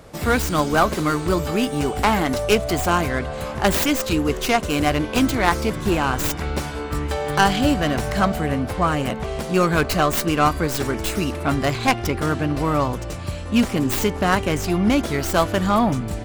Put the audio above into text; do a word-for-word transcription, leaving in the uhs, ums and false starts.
Personal welcomer will greet you and, if desired, assist you with check-in at an interactive kiosk. A haven of comfort and quiet, your hotel suite offers a retreat from the hectic urban world. You can sit back as you make yourself at home.